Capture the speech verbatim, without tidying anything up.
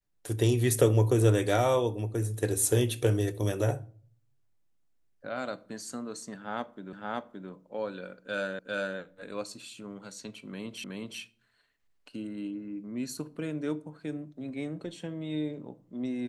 Tu tem visto alguma coisa legal, alguma coisa interessante para me recomendar? Cara, pensando assim rápido, rápido, olha, é, é, eu assisti um recentemente que me surpreendeu porque ninguém nunca tinha me, me